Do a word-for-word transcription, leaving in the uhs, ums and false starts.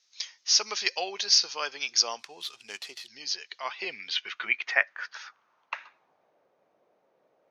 Some of the oldest surviving examples of notated music are hymns with Greek texts.